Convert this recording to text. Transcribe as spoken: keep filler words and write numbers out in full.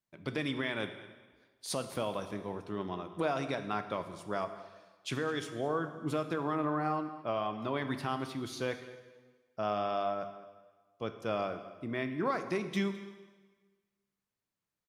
But then he ran a Sudfeld, I think, overthrew him on a, well, he got knocked off his route. Charvarius Ward was out there running around. Um, no Ambry Thomas, he was sick. Uh, but, uh, man, you're right. They do.